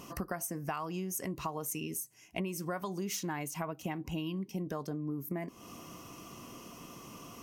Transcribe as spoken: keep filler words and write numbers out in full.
progressive values and policies, and he's revolutionized how a campaign can build a movement.